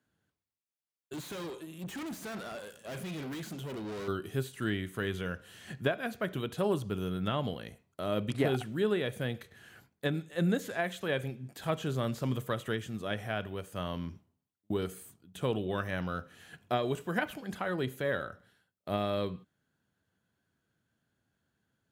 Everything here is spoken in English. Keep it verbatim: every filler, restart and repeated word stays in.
So, to an extent, I think in recent Total War history, Fraser, that aspect of Attila's been an anomaly. Uh, because yeah. really, I think, and and this actually, I think, touches on some of the frustrations I had with um with Total Warhammer, uh, which perhaps weren't entirely fair. Uh,